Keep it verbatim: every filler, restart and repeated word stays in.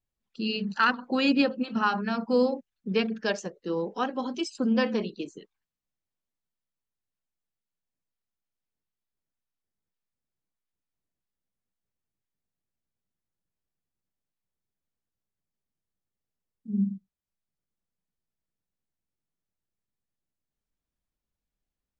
कि आप कोई भी अपनी भावना को व्यक्त कर सकते हो और बहुत ही सुंदर तरीके से। हम्म।